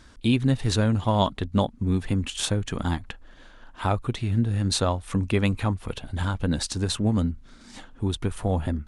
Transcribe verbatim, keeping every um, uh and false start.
Even if his own heart did not move him so to act, how could he hinder himself from giving comfort and happiness to this woman who was before him?